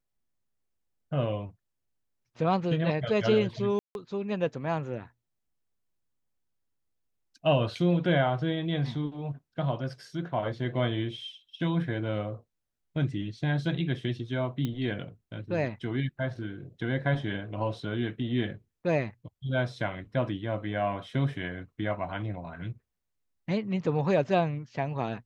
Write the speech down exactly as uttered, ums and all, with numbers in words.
哦，怎么样子？哎，最近书书念的怎么样子啊？哦，书，对啊，最近念哎，书刚好在思考一些关于休学的问题。现在剩一个学期就要毕业了，但是对九月开始，九月开学，然后十二月毕业，对，我就在想到底要不要休学，不要把它念完。哎，你怎么会有这样想法？